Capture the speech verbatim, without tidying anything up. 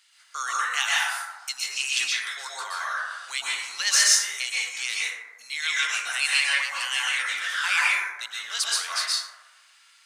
or an F in the agent report card when you list it and you get nearly ninety-nine point nine or even higher than your list price.